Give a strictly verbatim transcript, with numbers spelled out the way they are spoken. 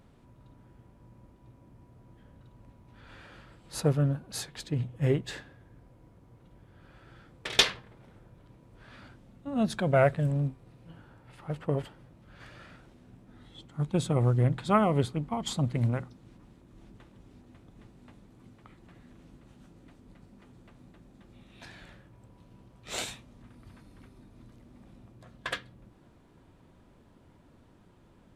seven sixty-eight. Let's go back and five twelve. Start this over again, because I obviously botched something in there.